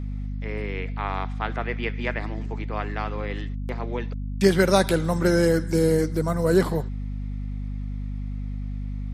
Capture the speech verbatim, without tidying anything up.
eh, a falta de diez días dejamos un poquito al lado el que ha vuelto. Sí, es verdad que el nombre de, de, de Manu Vallejo